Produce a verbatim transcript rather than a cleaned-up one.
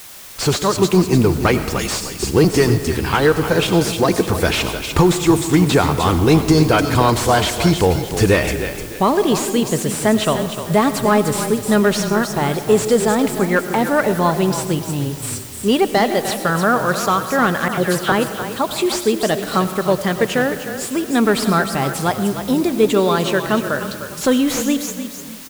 So start looking in the right place. LinkedIn, you can hire professionals like a professional. Post your free job on linkedin dot com slash people today. Quality sleep is essential. That's why the Sleep Number Smart Bed is designed for your ever-evolving sleep needs. Need a bed that's firmer or softer on either side, helps you sleep at a comfortable temperature? Sleep Number Smart Beds let you individualize your comfort, so you sleep